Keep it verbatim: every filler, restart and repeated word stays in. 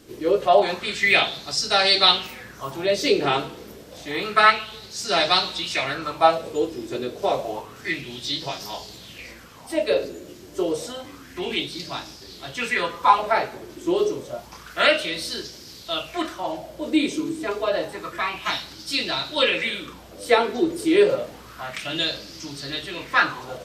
由桃园地区啊啊四大黑帮啊，竹联信堂、雪鹰帮、四海帮及小南门帮所组成的跨国运毒集团哦。这个走私毒品集团啊，就是由帮派所组成，而且是呃不同不隶属相关的这个帮派，竟然为了利益相互结合啊，成了组成了这个贩毒的